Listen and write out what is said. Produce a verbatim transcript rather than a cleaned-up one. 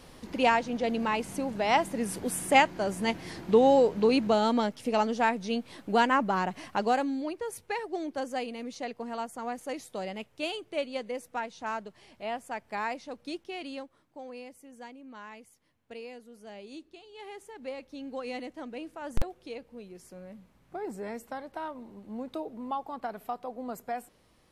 Triagem de animais silvestres, os setas, né, do, do Ibama, que fica lá no Jardim Guanabara. Agora, muitas perguntas aí, né, Michele, com relação a essa história, né? Quem teria despachado essa caixa, o que queriam com esses animais presos aí, quem ia receber aqui em Goiânia também, fazer o que com isso, né? Pois é, a história está muito mal contada, faltam algumas peças.